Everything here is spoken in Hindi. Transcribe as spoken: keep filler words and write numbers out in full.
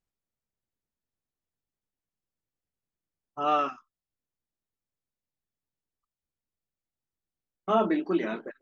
हाँ हाँ बिल्कुल यार।